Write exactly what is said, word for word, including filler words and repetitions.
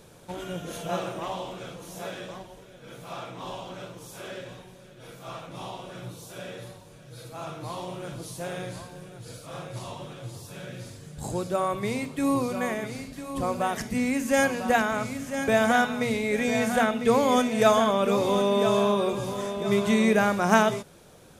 خدا میدونه تا وقتی زندم به هم میریزم دنیا رو، میگیرم حق